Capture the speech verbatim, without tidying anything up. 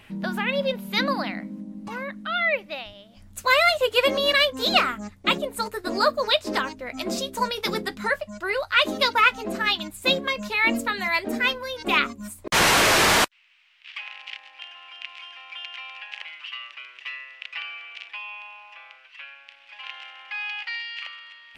Those aren't even similar. Or are they? Twilight had given me an idea. I consulted the local witch doctor, and she told me that with the perfect brew, I could go back in time and save my parents from their untimely deaths.